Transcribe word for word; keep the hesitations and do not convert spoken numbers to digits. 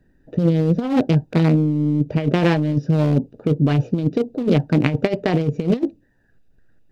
그래서 약간 달달하면서 그리고 마시면 쪼끔 약간 알딸딸해지는